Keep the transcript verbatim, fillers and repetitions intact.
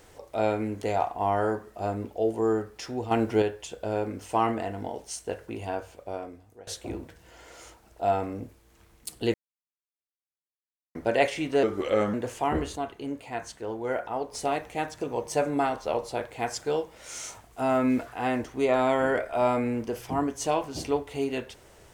Um, there are um, over two hundred um, farm animals that we have um, rescued. Um, but actually the, um, the farm is not in Catskill. We're outside Catskill, about seven miles outside Catskill. Um, and we are, um, the farm itself is located